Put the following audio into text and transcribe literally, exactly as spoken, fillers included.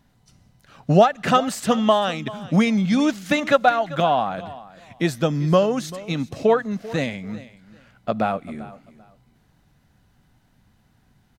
What comes to mind when you think about God is the most important thing about you.